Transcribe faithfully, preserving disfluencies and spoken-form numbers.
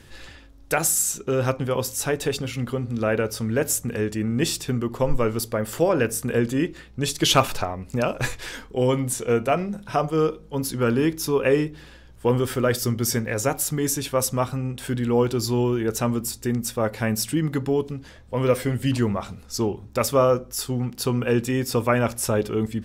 Das äh, hatten wir aus zeittechnischen Gründen leider zum letzten L D nicht hinbekommen, weil wir es beim vorletzten L D nicht geschafft haben. Ja? Und äh, dann haben wir uns überlegt, so ey, wollen wir vielleicht so ein bisschen ersatzmäßig was machen für die Leute, so, jetzt haben wir denen zwar keinen Stream geboten, wollen wir dafür ein Video machen. So, das war zum, zum L D, zur Weihnachtszeit irgendwie